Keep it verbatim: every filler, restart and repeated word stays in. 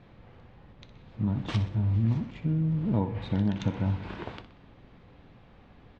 Not sure, I'm not sure. Oh, saya nggak kata.